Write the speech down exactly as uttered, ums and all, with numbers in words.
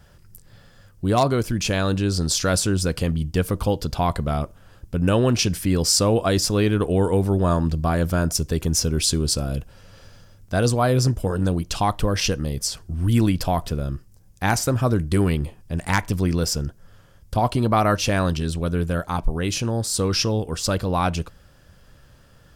We all go through challenges and stressors that can be difficult to talk about, but no one should feel so isolated or overwhelmed by events that they consider suicide. That is why it is important that we talk to our shipmates, really talk to them, ask them how they're doing, and actively listen. Talking about our challenges, whether they're operational, social, or psychological.